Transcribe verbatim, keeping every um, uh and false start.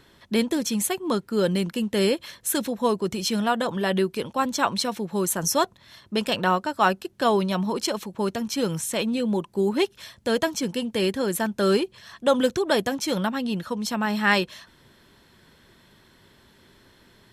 Đến từ chính sách mở cửa nền kinh tế, sự phục hồi của thị trường lao động là điều kiện quan trọng cho phục hồi sản xuất. Bên cạnh đó, các gói kích cầu nhằm hỗ trợ phục hồi tăng trưởng sẽ như một cú hích tới tăng trưởng kinh tế thời gian tới, động lực thúc đẩy tăng trưởng năm hai nghìn không trăm hai mươi hai.